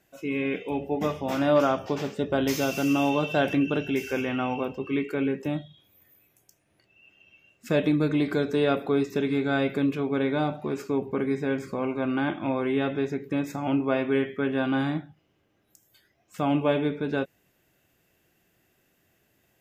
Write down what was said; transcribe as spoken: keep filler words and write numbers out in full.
ये ओप्पो का फ़ोन है और आपको सबसे पहले क्या करना होगा, सेटिंग पर क्लिक कर लेना होगा। तो क्लिक कर लेते हैं। सेटिंग पर क्लिक करते ही आपको इस तरीके का आइकन शो करेगा। आपको इसको ऊपर की साइड स्क्रॉल करना है और ये आप देख सकते हैं साउंड वाइब्रेट पर जाना है। साउंड वाइब्रेट पर जा